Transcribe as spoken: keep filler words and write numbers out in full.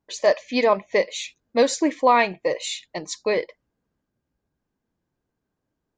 that feed on fish, mostly flying fish, and squid.